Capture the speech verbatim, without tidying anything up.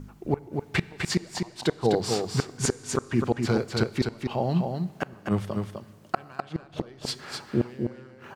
when people see obstacles for people to, to feel home and move them. I imagine a place where